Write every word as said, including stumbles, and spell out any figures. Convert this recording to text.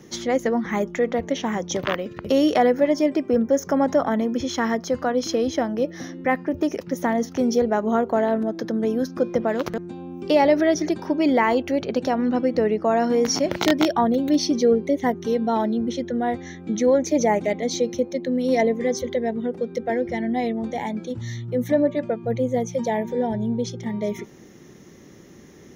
Moisturise এবং hydrate রাখতে সাহায্য করে। এই অ্যালোভেরা জেলটি পিম্পলস কমাতে অনেক বেশি সাহায্য করে, সেই সঙ্গে প্রাকৃতিক একটা সানস্ক্রিন জেল ব্যবহার করার মতো তোমরা ইউজ করতে পারো। এই অ্যালোভেরা জেলটি খুবই লাইট ওয়েট, এটা কেমনভাবে তৈরি করা হয়েছে, যদি অনেক বেশি জ্বলতে থাকে বা অনেক বেশি তোমার জ্বলছে জায়গাটা, সেক্ষেত্রে তুমি এই অ্যালোভেরা জেলটা ব্যবহার করতে পারো, কেননা এর মধ্যে অ্যান্টি ইনফ্লামেটরি প্রপার্টিজ আছে, যার ফলে অনেক বেশি ঠান্ডা এফেক্ট